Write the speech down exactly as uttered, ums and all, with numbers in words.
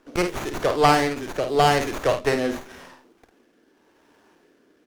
gifts, it's got lines, it's got lives, it's got dinners.